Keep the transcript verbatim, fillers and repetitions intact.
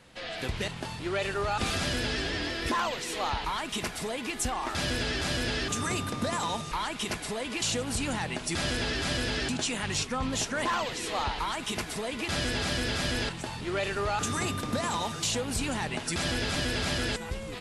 The best. You ready to rock? Power slide. I can play guitar. Drake Bell. I can play guitar. Shows you how to do. Teach you how to strum the string. Power slide. I can play guitar. You ready to rock? Drake Bell shows you how to do.